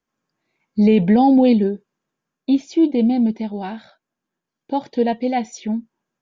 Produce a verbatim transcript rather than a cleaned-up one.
Les blancs moelleux, issus des mêmes terroirs, portent l'appellation